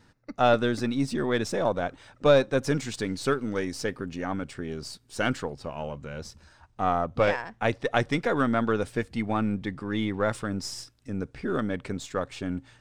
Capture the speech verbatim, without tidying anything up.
Uh, there's an easier way to say all that. But that's interesting. Certainly, sacred geometry is central to all of this. Uh, but yeah. I, th- I think I remember the fifty-one degree reference in the pyramid construction